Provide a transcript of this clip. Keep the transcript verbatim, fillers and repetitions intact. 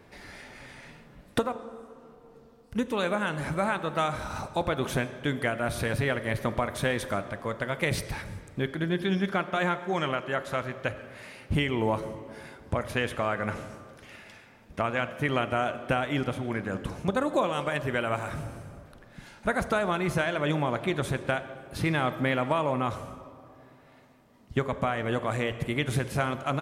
Tota, nyt tulee vähän, vähän tota opetuksen tynkää tässä ja sen jälkeen sitten on Park seitsemän, että koittakaa kestää. Nyt, nyt, nyt kannattaa ihan kuunnella, että jaksaa sitten hillua Park seitsemän aikana. Tämä on sillä tämä, tämä ilta suunniteltu. Mutta rukoillaanpa ensin vielä vähän. Rakas taivaan Isä, elävä Jumala, kiitos, että sinä olet meillä valona joka päivä, joka hetki. Kiitos, että sä